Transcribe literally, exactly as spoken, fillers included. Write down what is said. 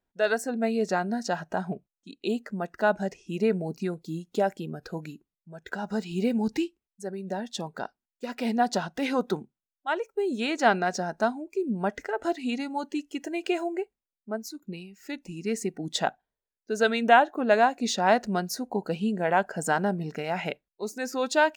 दरअसल मैं ये जानना चाहता हूँ कि एक मटका भर हीरे मोतियों की क्या कीमत होगी। मटका भर हीरे मोती? जमींदार चौंका। क्या कहना चाहते हो तुम? मालिक, मैं ये जानना चाहता हूँ कि मटका भर हीरे मोती कितने के होंगे? मनसुख ने फिर धीरे से पूछा। तो जमींदार को लगा कि शायद मनसुख को कहीं गड़ा खजाना मिल गया है। उसने सोचा